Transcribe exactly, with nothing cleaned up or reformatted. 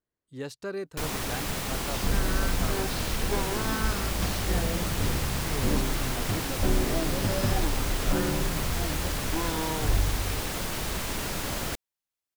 ಎಷ್ಟರೇ ಥರದ್ ಬ್ಯಾಂಕ್ ಖಾತಾ ಹೊಂದಿದ್ದಂಥಾ